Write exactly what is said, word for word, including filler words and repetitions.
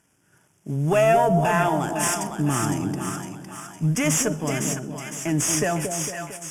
well-balanced mind, discipline, and self